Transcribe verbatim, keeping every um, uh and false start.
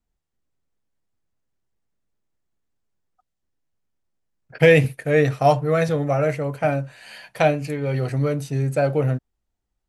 可以可以，好，没关系，我们玩的时候看看这个有什么问题，在过程。